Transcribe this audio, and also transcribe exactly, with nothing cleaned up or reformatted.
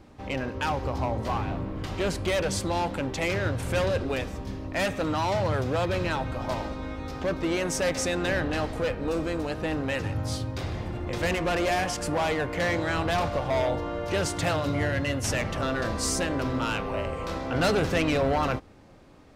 in an alcohol vial. Just get a small container and fill it with ethanol or rubbing alcohol. Put the insects in there and they'll quit moving within minutes. If anybody asks why you're carrying around alcohol, just tell them you're an insect hunter and send them my way. Another thing you'll want to